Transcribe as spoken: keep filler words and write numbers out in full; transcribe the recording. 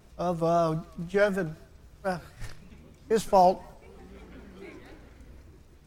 of uh, Jevin. Uh, his fault.